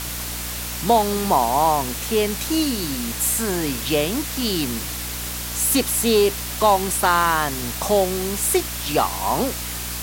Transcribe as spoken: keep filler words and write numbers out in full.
蒙茫天地此人見，涉涉江山空識揚。